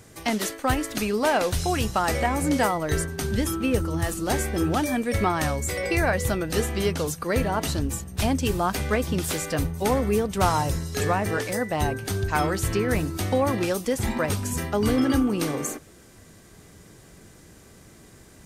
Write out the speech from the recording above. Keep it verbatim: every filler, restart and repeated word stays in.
and is priced below forty-five thousand dollars. This vehicle has less than one hundred miles. Here are some of this vehicle's great options: anti-lock braking system, four-wheel drive, driver airbag, power steering, four-wheel disc brakes, aluminum wheels,